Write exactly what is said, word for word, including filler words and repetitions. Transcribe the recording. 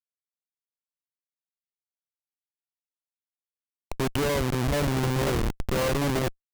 کجا و من